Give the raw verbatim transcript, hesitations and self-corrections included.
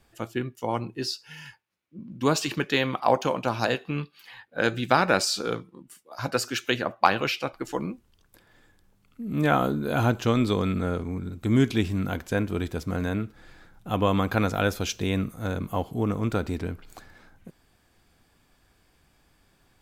verfilmt worden ist. Du hast dich mit dem Autor unterhalten. Wie war das? Hat das Gespräch auf Bayerisch stattgefunden? Ja, er hat schon so einen äh, gemütlichen Akzent, würde ich das mal nennen. Aber man kann das alles verstehen, äh, auch ohne Untertitel.